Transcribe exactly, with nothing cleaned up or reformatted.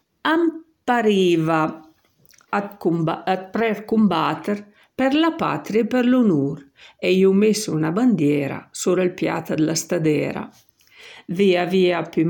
Appariva a, comba- a per combattere per la patria e per l'onore, e io ho messo una bandiera sopra il piatto della stadera. Via via più